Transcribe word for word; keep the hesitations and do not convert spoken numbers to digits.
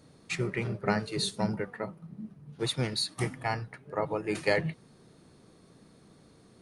Shooting branches from the truck, which means it can't properly get